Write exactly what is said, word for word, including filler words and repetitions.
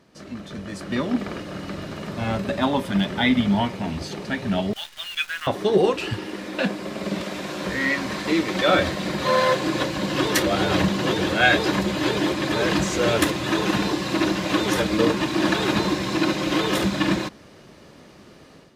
Into this build, uh, the Elephant at eighty microns, taken a lot longer than I thought. And here we go. Wow, look at that. That's uh, let's have a look.